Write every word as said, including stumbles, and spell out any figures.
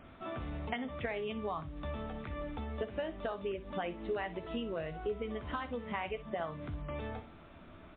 An Australian wasp. The first obvious place to add the keyword is in the title tag itself.